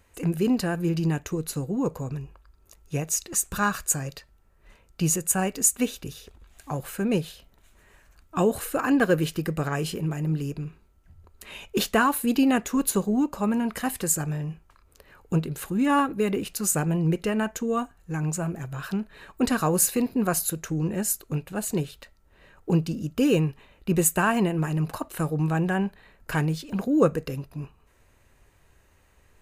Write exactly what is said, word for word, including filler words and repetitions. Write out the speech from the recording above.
Im Winter will die Natur zur Ruhe kommen. Jetzt ist Brachzeit. Diese Zeit ist wichtig, auch für mich. Auch für andere wichtige Bereiche in meinem Leben. Ich darf wie die Natur zur Ruhe kommen und Kräfte sammeln. Und im Frühjahr werde ich zusammen mit der Natur langsam erwachen und herausfinden, was zu tun ist und was nicht. Und die Ideen, die bis dahin in meinem Kopf herumwandern, kann ich in Ruhe bedenken.